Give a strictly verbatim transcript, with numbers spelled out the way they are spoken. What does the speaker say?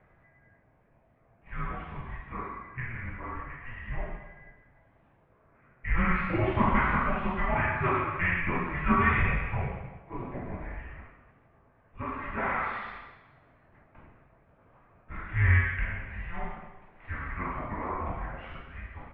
In risposta a questa consapevolezza l'improvvisamente cosa può proporre? L'affidarsi. Perché è un Dio che ha affidato quella donna, abbiamo sentito.